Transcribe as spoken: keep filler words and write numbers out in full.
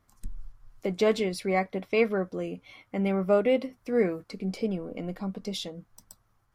The judges reacted favorably and they were voted through to continue in the competition.